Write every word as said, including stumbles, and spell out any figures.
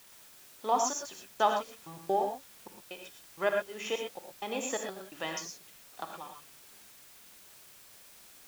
Losses resulting from war, revolution, or any similar events apply.